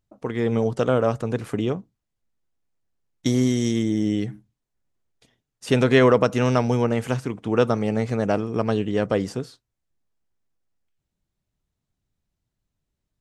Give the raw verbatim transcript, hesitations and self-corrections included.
porque me gusta la verdad bastante el frío. Y siento que Europa tiene una muy buena infraestructura también en general, la mayoría de países.